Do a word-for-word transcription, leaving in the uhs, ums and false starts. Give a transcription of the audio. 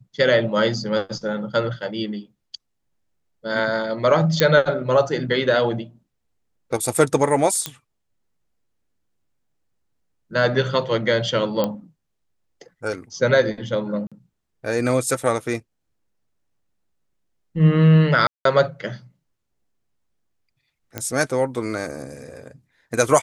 شارع المعز مثلا، خان الخليلي. ما ما رحتش انا المناطق البعيدة قوي دي. طب سافرت بره مصر؟ لا، دي الخطوة الجاية ان شاء الله. حلو. السنة دي ان شاء الله. ايه ناوي تسافر على فين؟ امم على مكة. انا سمعت برضه ان انت هتروح